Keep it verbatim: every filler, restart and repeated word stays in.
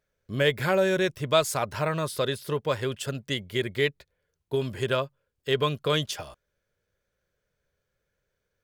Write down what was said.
ମେଘାଳୟରେ ଥିବା ସାଧାରଣ ସରୀସୃପ ହେଉଛନ୍ତି ଗିର୍ଗିଟ୍, କୁମ୍ଭୀର ଏବଂ କଇଁଛ ।